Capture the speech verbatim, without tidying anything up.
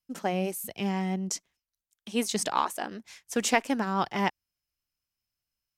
place, and he's just awesome. So check him out at